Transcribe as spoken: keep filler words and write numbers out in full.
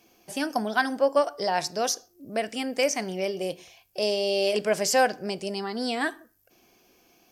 Comulgan un poco las dos vertientes a nivel de eh, el profesor me tiene manía,